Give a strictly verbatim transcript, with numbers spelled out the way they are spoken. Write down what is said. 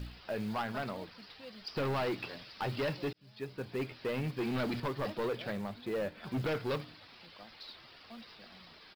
and Ryan Reynolds. So like, I guess this is just a big thing that, you know, like we talked about Bullet Train last year. We both loved